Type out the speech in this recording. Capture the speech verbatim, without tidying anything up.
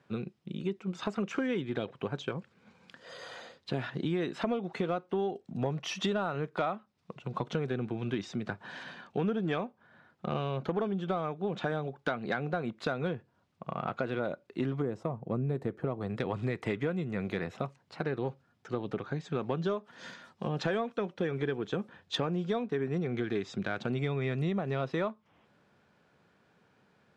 이게 좀 사상 초유의 일이라고도 하죠. 자, 이게 삼월 국회가 또 멈추지는 않을까 좀 걱정이 되는 부분도 있습니다. 오늘은요, 어, 더불어민주당하고 자유한국당 양당 입장을 어, 아까 제가 일부에서 원내대표라고 했는데 원내대변인 연결해서 차례로 들어보도록 하겠습니다. 먼저 어, 자유한국당부터 연결해보죠. 전희경 대변인 연결되어 있습니다. 전희경 의원님 안녕하세요.